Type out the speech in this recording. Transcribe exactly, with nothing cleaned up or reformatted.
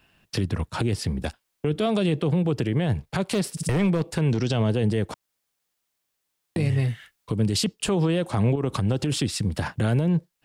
드리도록 하겠습니다. 그리고 또 한 가지 또 홍보 드리면 팟캐스트 진행 버튼 누르자마자 이제 네네. 그러면 이제 십 초 후에 광고를 건너뛸 수 있습니다. 라는